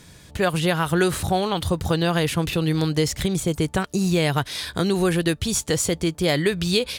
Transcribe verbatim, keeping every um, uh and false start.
Pleure Gérard Lefranc, l'entrepreneur et champion du monde d'escrime, s'est éteint hier. Un nouveau jeu de piste cet été à Le Billet